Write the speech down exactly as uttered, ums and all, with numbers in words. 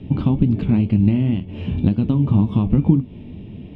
เขาเป็นใครกันแน่และก็ต้องขอขอบพระคุณ